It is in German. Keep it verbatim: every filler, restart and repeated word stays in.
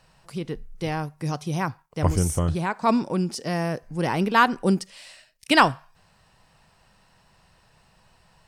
okay, der, der gehört hierher. Der Auf muss hierher kommen und äh, wurde eingeladen. Und genau.